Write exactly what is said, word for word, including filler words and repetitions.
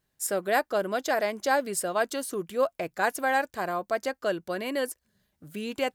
सगळ्या कर्मचाऱ्यांच्या विसवाच्यो सुटयो एकाच वेळार थारावपाचे कल्पनेनच वीट येता.